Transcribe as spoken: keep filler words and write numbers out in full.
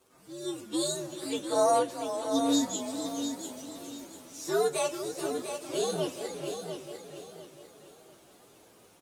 is being recorded immediately, so that we can